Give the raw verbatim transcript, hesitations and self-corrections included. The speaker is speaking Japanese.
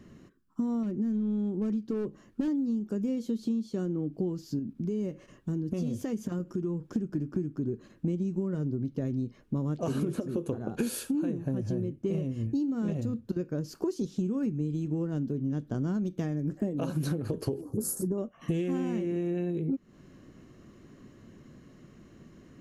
はい、あの割と何人かで初心者のコースであの小さいサークルをくるくるくるくるメリーゴーランドみたいに回ってるやつから、うんはいはいはい、始めて、えー、今ちょっとだから少し広いメリーゴーランドになったなみたいなぐらいのあなるほどですけど、えーはい